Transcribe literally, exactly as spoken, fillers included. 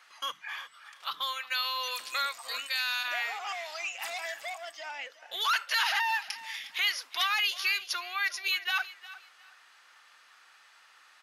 Oh no, purple guy. No, wait, I, I apologize. What the heck? His body came towards me and knocked